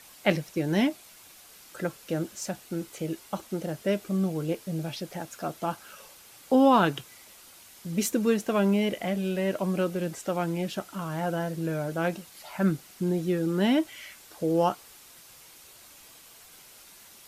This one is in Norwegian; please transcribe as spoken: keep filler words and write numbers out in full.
ellevte juni klokken sytten til atten tretti på Nordli Universitetsgata. Og hvis du bor i Stavanger eller området rundt Stavanger, så er jeg der lørdag femtende juni på